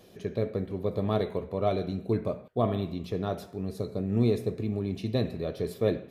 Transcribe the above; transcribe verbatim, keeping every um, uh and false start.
cercetări pentru vătămare corporală din culpă. Oamenii din Senat spun însă că nu este primul incident de acest fel.